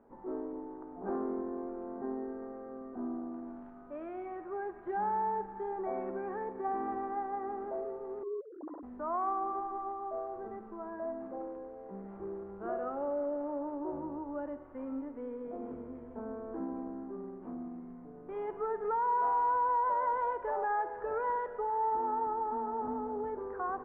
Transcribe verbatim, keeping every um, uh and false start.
It was just a neighborhood dance, that's all that it was. But oh, what it seemed to be. It was like